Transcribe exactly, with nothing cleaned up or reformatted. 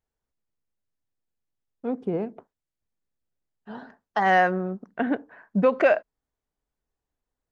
Ok. Euh, donc,